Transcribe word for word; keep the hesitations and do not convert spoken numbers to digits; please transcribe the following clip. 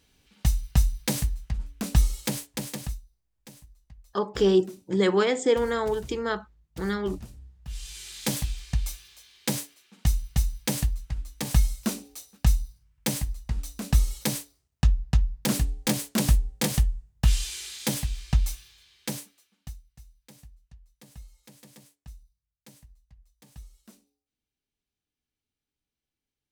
Ok, le voy a hacer una última, una ul-